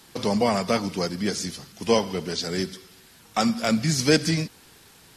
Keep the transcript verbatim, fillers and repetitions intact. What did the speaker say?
watu ambao wanataka kutuharibia sifa kutoka kwa biashara yetu. And, and this vetting